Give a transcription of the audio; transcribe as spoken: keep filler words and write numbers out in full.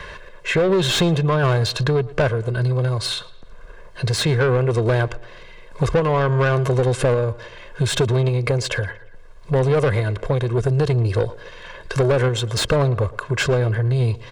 She always seemed in my eyes to do it better than anyone else, and to see her under the lamp, with one arm round the little fellow who stood leaning against her, while the other hand pointed with a knitting needle to the letters of the spelling book which lay on her knee,